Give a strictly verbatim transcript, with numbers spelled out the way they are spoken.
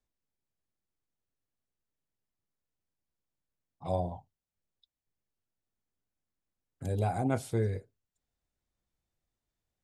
اه. لا انا في